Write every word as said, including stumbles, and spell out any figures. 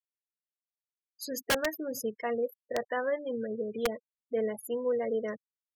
Sus temas musicales trataban en mayoría de la singularidad.